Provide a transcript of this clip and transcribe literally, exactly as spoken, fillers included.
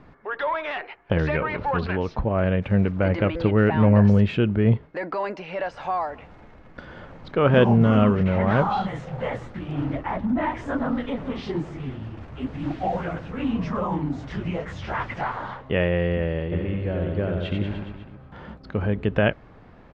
We're going in. There we go. It was a little quiet. I turned it back up to where it normally should be. They're going to hit us hard. Let's go ahead and uh, run our lives. Best being at maximum efficiency. If you order three drones to the extractor. Yeah, yeah, yeah, yeah, yeah. You got it, you got it, Chief. Let's go ahead and get that